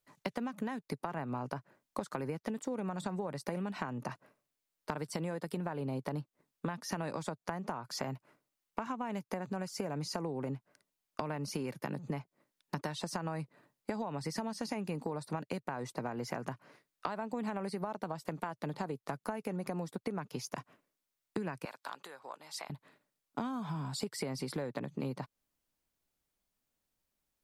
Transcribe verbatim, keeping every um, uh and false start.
että Mac näytti paremmalta, koska oli viettänyt suurimman osan vuodesta ilman häntä. Tarvitsen joitakin välineitäni, Mac sanoi osoittaen taakseen. Paha vain, etteivät ne ole siellä, missä luulin. Olen siirtänyt ne, Natasha sanoi, ja huomasi samassa senkin kuulostavan epäystävälliseltä, aivan kuin hän olisi vartavasten päättänyt hävittää kaiken, mikä muistutti Macistä. Yläkertaan työhuoneeseen. Ahaa, siksi en siis löytänyt niitä.